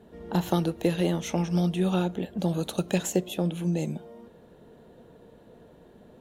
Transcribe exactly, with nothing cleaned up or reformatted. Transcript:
afin d'opérer un changement durable dans votre perception de vous-même.